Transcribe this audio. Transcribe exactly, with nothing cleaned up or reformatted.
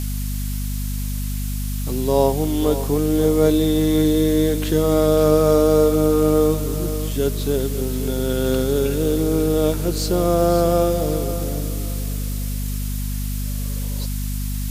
اللهم كن لوليك حجة بن الحسن